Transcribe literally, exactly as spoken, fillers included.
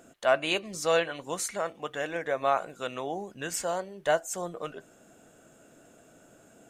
Daneben sollen in Russland Modelle der Marken Renault, Nissan, Datsun und